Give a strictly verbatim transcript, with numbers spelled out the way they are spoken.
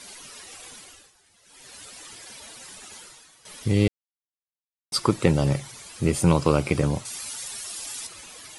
へえ、作ってんだね。デスノートだけでも。